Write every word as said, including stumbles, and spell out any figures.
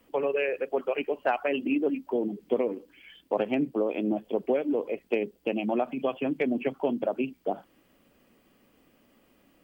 pueblo de, de Puerto Rico se ha perdido el control. Por ejemplo, en nuestro pueblo este, tenemos la situación que muchos contratistas